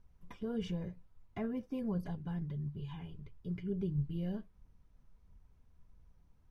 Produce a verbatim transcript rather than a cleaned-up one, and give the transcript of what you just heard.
closure, everything was abandoned behind, including beer,